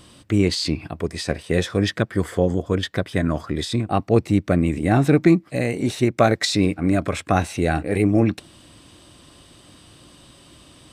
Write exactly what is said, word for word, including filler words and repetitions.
πίεση από τις αρχές, χωρίς κάποιο φόβο, χωρίς κάποια ενόχληση. Από ό,τι είπαν οι ίδιοι άνθρωποι, ε, είχε υπάρξει μια προσπάθεια ρημούλκη